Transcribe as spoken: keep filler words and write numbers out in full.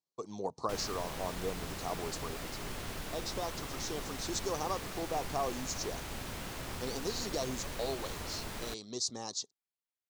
putting more pressure on, on them than the Cowboys were able to. X factor for San Francisco, how about the fullback Kyle Juszczyk? And, and this is a guy who's always a mismatch